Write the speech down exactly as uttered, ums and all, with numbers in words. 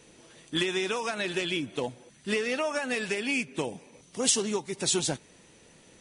Le derogan el delito, le derogan el delito. Por eso digo que estas son esas